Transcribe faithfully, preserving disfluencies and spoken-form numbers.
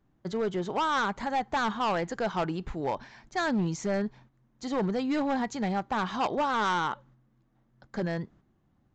就会觉得说，哇，她在大号哎，这个好离谱哦，这样的女生就是我们在约会，她竟然要大号，哇，可能